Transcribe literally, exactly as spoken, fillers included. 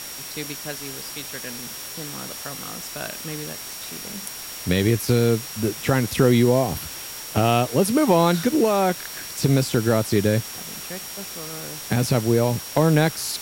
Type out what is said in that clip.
too because he was featured in, in one of the promos, but maybe that's cheating. Maybe it's uh, the, trying to throw you off. Uh, let's move on. Good luck to Mister Graziadei. As have we all. Our next